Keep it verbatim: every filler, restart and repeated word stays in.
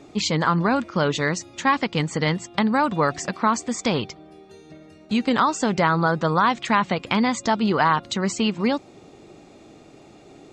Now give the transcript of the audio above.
on road closures, traffic incidents, and roadworks across the state. You can also download the Live Traffic N S W app to receive real